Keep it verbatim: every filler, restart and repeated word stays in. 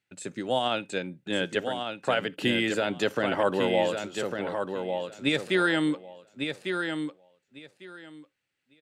if you want, and you know, different want, private keys yeah, different on different hardware wallets, on different so hardware wallets. The Ethereum, the Ethereum, the Ethereum.